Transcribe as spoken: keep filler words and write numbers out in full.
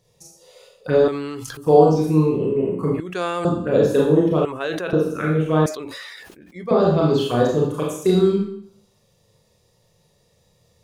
Ähm, vor uns ist ein, ein Computer, da ist der Monitor am Halter, das ist angeschweißt und überall haben wir es Schweißen und trotzdem